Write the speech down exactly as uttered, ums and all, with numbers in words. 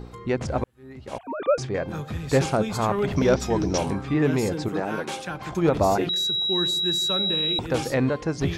Jetzt aber will ich auch werden. Okay, so deshalb habe ich mir vorgenommen, viel mehr zu lernen. Früher war ich. Das änderte sich